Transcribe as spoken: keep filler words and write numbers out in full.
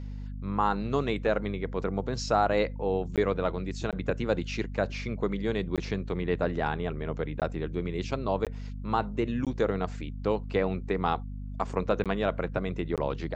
ma non nei termini che potremmo pensare, ovvero della condizione abitativa di circa cinque milioni e duecentomila italiani, almeno per i dati del duemiladiciannove, ma dell'utero in affitto, che è un tema affrontato in maniera prettamente ideologica.